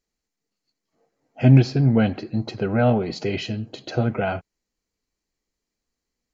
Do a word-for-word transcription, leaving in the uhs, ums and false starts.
Henderson went into the railway station to telegraph.